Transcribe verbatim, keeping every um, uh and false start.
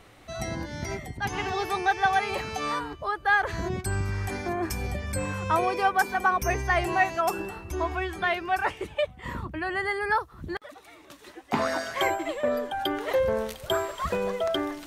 Sakit pusong ka lang rin yung utar. Amo dyan basta mga first timer ko. Mga first timer. Ulo, ulo, ulo, ulo.